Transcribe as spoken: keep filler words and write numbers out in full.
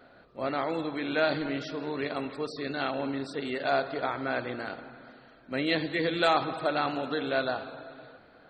ونعوذ بالله من شرور أنفسنا ومن سيئات أعمالنا، من يهده الله فلا مضل له